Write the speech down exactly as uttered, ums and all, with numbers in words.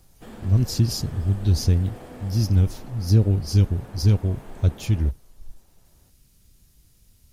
vingt-six route de Seigne, dix-neuf, zéro zéro zéro à Tulle